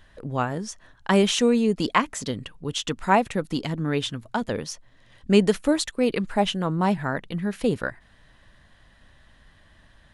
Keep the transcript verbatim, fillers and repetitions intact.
was, I assure you, the accident which deprived her of the admiration of others made the first great impression on my heart in her favor.